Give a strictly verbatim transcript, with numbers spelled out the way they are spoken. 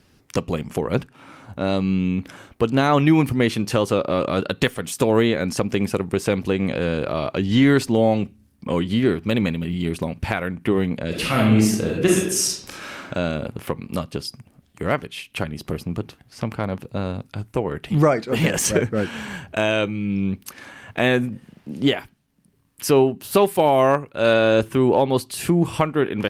the blame for it. Um, but now new information tells a, a, a different story and something sort of resembling a, a years long or years, many, many, many years long pattern during uh, Chinese uh, visits uh, from not just your average Chinese person, but some kind of uh, authority. Right. Okay. Yes. Right. right. um, and yeah. So, so far, uh, through almost two hundred investigations,